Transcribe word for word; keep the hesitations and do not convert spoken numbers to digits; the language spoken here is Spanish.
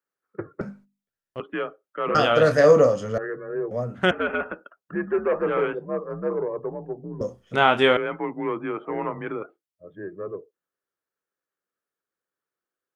Hostia, claro. Ah, trece euros, o sea que me da igual. Intenta hacer el negro, a tomar por culo. Nah, tío, me den por culo, tío, son unas mierdas. Así, claro.